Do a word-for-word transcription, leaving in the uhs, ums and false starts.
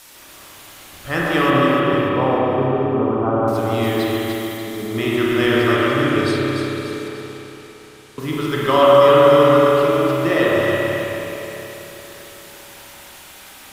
Pantheon has been evolved over thousands of years, with major players like Anubis. Well, he was the god of the unknown and the king of the dead.